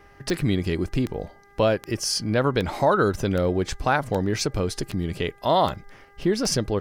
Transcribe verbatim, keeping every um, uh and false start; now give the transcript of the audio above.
to communicate with people, but it's never been harder to know which platform you're supposed to communicate on. Here's a simpler